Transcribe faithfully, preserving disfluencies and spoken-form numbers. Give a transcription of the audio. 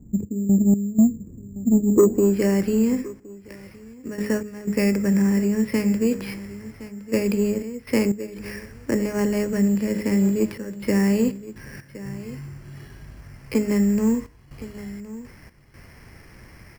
Cookie जा रही है। बस अब मैं ब्रेड बना रही हूँ, सैंडविच। ब्रेड ये सैंडविच बनने वाला है, बन गया सैंडविच। और चाय चाय इन्नो इन्नो